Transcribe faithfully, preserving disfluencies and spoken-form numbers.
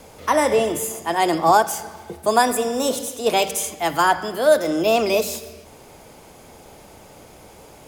Allerdings an einem Ort, wo man sie nicht direkt erwarten würde, nämlich